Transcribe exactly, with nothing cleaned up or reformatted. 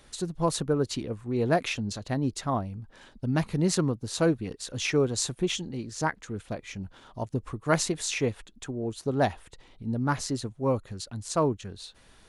As to the possibility of re-elections at any time, the mechanism of the Soviets assured a sufficiently exact reflection of the progressive shift towards the left in the masses of workers and soldiers.